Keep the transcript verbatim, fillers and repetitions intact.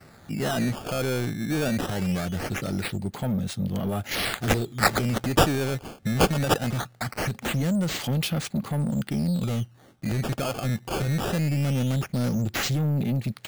ja, nicht gerade überentscheidend war, dass das alles so gekommen ist und so. Aber also, wenn ich dir zuhöre, muss man das einfach akzeptieren, dass Freundschaften kommen und gehen? Oder sind sich da auch an Grenzen, die man ja manchmal um Beziehungen irgendwie